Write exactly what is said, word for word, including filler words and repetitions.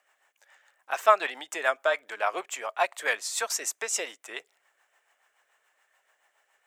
Afin de limiter l'impact de la rupture actuelle sur ces spécialités,